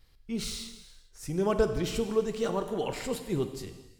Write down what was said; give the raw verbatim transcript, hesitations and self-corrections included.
ইস, সিনেমাটার দৃশ্যগুলো দেখে আমার খুব অস্বস্তি হচ্ছে।